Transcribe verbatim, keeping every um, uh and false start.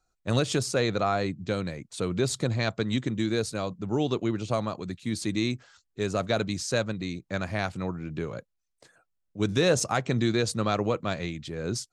And let's just say that I donate. So this can happen. You can do this. Now, the rule that we were just talking about with the Q C D is I've got to be seventy and a half in order to do it. With this, I can do this no matter what my age is.